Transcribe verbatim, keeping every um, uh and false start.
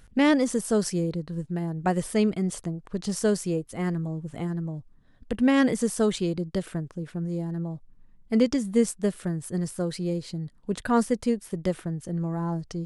Man is associated with man by the same instinct which associates animal with animal, but man is associated differently from the animal, and it is this difference in association which constitutes the difference in morality.